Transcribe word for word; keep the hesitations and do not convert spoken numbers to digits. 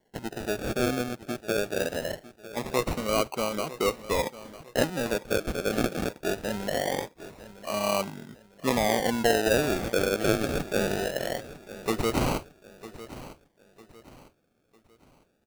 Unfortunately, I've done that stuff, so... Um, you know, I'm the...